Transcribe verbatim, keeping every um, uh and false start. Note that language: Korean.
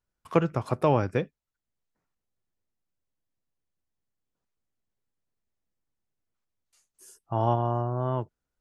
자카르타 갔다 와야 돼? 아,